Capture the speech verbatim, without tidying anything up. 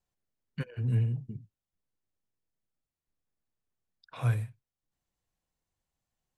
うんうんうん。はい。